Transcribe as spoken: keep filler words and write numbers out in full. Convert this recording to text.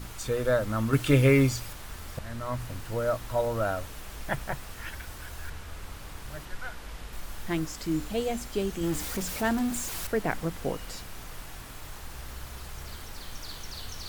say that. And I'm Ricky Hayes, signing off from Toyota, Colorado. Thanks to K S J D's Chris Clemens for that report.